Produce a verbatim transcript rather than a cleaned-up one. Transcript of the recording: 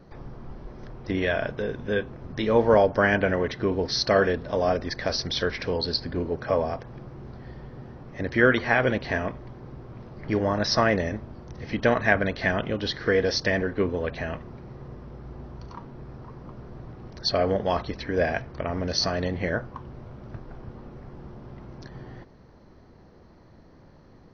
the uh, the the the overall brand under which Google started a lot of these custom search tools is the Google Co-op. And if you already have an account, you'll want to sign in. If you don't have an account, you'll just create a standard Google account. So I won't walk you through that, but I'm going to sign in here.